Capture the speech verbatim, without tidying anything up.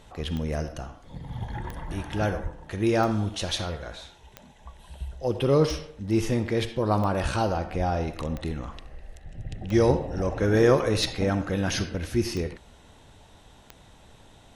que es muy alta. Y claro, cría muchas algas. Otros dicen que es por la marejada que hay continua. Yo lo que veo es que aunque en la superficie